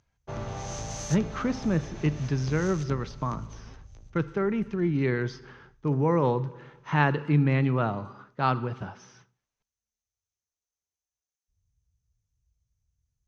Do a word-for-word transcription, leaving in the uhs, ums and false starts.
I think Christmas, it deserves a response. For thirty-three years, the world had Emmanuel, God with us.